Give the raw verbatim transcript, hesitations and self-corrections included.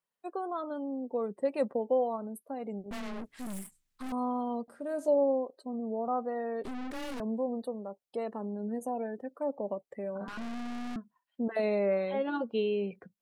출근하는 걸 되게 버거워하는 스타일인데 음 음. 아 그래서 저는 워라밸 연봉은 좀 낮게 받는 회사를 택할 것 같아요. 아. 네. 체력이 그